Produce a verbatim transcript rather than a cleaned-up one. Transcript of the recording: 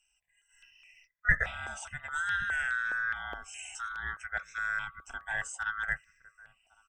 Quindi secondo me sì, potrebbe essere, potrebbe essere vero.